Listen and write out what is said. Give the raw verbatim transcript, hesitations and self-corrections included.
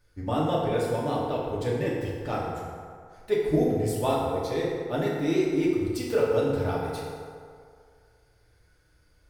વિમાનમાં પીરસવામાં આવતા ભોજનને ધિક્કારું છું. તે ખૂબ નિસ્વાદ હોય છે અને તે એક વિચિત્ર ગંધ ધરાવે છે.